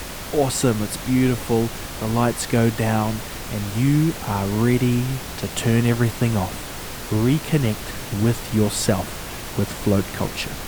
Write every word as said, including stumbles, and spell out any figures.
awesome, it's beautiful, the lights go down, and you are ready to turn everything off. Reconnect with yourself with Float Culture.